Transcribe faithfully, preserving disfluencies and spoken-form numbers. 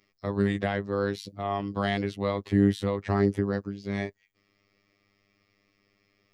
a really diverse um, brand as well too. So trying to represent